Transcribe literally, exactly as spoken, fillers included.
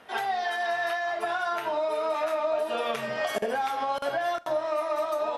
Ram Ram